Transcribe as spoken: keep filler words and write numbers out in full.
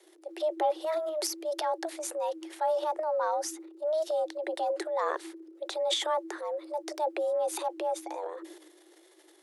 The people, hearing him speak out of his neck, for he had no mouth, immediately began to laugh, which in a short time led to their being as happy as ever.